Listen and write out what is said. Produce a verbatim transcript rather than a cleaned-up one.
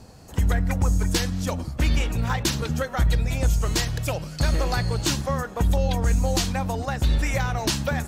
You reckon with potential. We getting hyped because Dre rockin' the instrumental. Nothing like what you've heard before and more, never less. See, I don't best.